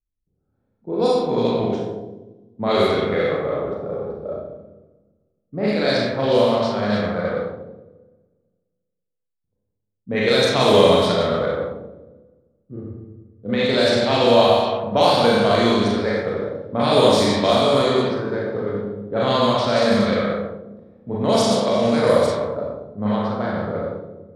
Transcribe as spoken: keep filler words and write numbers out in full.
Kun loppujen lopuksi maksaa kerrotaan uudestaan. Meikäläiset haluaa maksaa enemmän veroa. Meikäläiset haluaa maksaa enemmän veroa. Hmm. Ja meikäläiset haluaa vahvempaa julkista sektoria. Mä haluan siis vahvempaa julkista sektoria ja mä haluan maksaa enemmän veroa. Mutta nostakaa mun veroastetta, mä maksan vähemmän veroa.